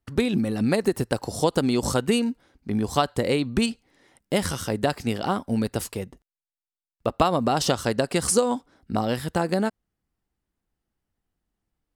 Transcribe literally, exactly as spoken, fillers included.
במקביל מלמדת את הכוחות המיוחדים, במיוחד תאי B, איך החיידק נראה ומתפקד. בפעם הבאה שהחיידק יחזור, מערכת ההגנה